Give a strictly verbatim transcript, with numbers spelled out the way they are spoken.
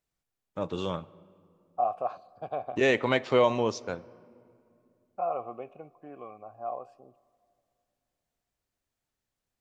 Não, tô zoando. Ah, tá. E aí, como é que foi o almoço, cara? Cara, foi bem tranquilo. Na real, assim,